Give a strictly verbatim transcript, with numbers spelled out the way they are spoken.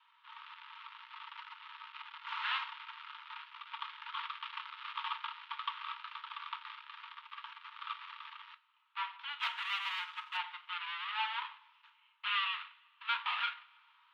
Aquí ya tenemos nuestro plato terminado. Eh, no,